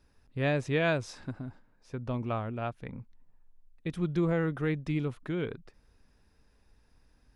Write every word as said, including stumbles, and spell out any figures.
Yes, yes, said Danglars, laughing. It would do her a great deal of good.